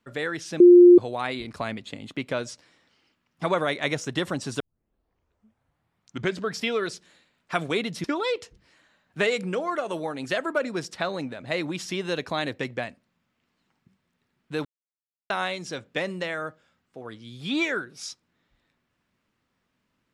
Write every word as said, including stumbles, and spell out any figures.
are very similar to Hawaii and climate change because, however, I, I guess the difference is the Pittsburgh Steelers have waited too late. They ignored all the warnings. Everybody was telling them, hey, we see the decline of Big Ben. The signs have been there for years.